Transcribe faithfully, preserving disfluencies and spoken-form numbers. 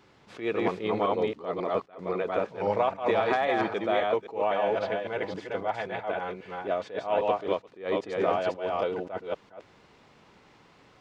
firman imagon kannalta tämmöinen, että rattia häivytetään koko ajan ja se merkityksen vähennetään ja se autopilotti ja itsestään ajavuutta yritetään